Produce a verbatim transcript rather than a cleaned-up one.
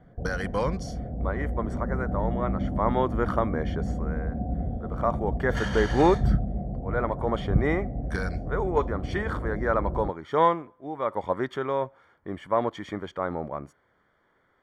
ברי בונדס מעיף במשחק הזה את ההומרן ה-שבע מאות וחמש עשרה, ובכך הוא עוקף את בייב רות, עולה למקום השני, כן. והוא עוד ימשיך ויגיע למקום הראשון, הוא והכוכבית שלו עם שבע מאות שישים ושתיים הומרנס.